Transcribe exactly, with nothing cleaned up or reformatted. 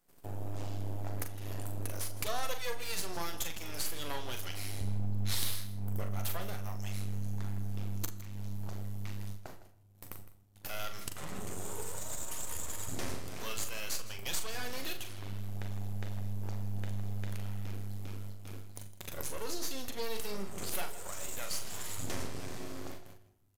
There's gotta be a reason why I'm taking this thing along with me. We're about to find out, aren't we? Um, was there something this way I needed? Because there doesn't seem to be anything that way, does there?